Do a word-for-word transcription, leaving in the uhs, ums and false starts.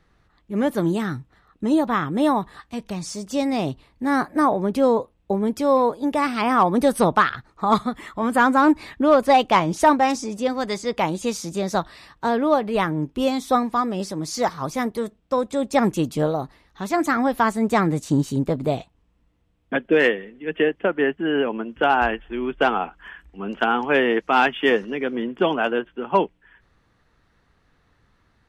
有没有怎么样？没有吧？没有。哎，赶时间哎，那那我们就我们就应该还好，我们就走吧。好、哦，我们常常如果在赶上班时间或者是赶一些时间的时候，呃，如果两边双方没什么事，好像就都就这样解决了，好像常会发生这样的情形，对不对？啊，对，而且特别是我们在实务上啊，我们常常会发现那个民众来的时候，